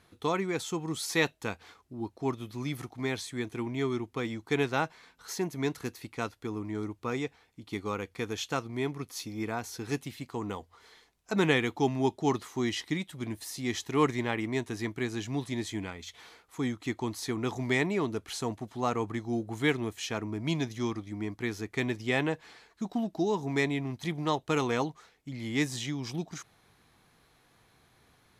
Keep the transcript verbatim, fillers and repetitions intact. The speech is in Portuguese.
O relatório é sobre o CETA, o Acordo de Livre Comércio entre a União Europeia e o Canadá, recentemente ratificado pela União Europeia e que agora cada Estado-membro decidirá se ratifica ou não. A maneira como o acordo foi escrito beneficia extraordinariamente as empresas multinacionais. Foi o que aconteceu na Roménia, onde a pressão popular obrigou o governo a fechar uma mina de ouro de uma empresa canadiana que colocou a Roménia num tribunal paralelo e lhe exigiu os lucros